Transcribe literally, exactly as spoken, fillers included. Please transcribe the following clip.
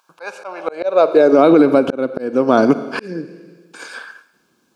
Pesa, me lo diga rapeando, algo le falta respeto, mano.